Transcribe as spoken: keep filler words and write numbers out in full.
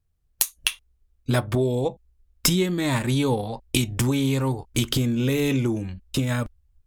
Labwor tye me aryo i dwiro i kin lee lum.